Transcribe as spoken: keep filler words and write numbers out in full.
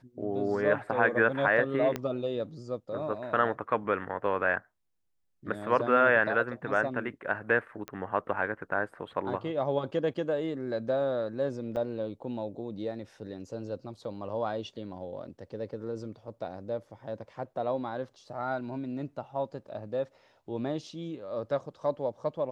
بالظبط، ويحصل حاجة جديدة في وربنا يختار لي حياتي. الافضل ليا، بالظبط. اه بالظبط، اه فأنا اه متقبل الموضوع ده يعني. بس يعني زي برضه ما ده انا كنت يعني لازم تبقى انت مثلا. ليك أهداف وطموحات وحاجات انت عايز توصل لها. اكيد هو كده كده ايه ال- ده لازم، ده اللي يكون موجود يعني في الانسان ذات نفسه، امال هو عايش ليه؟ ما هو انت كده كده لازم تحط اهداف في حياتك، حتى لو ما عرفتش تحققها، المهم ان انت حاطط اهداف وماشي، آه، تاخد خطوة بخطوة